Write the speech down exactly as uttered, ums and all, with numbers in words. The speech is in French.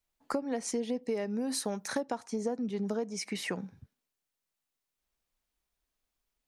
comme la C G P M E sont très partisanes d'une vraie discussion.